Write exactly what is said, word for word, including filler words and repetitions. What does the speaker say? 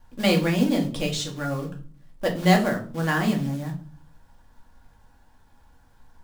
It may rain in Acacia Road, but never when I am there.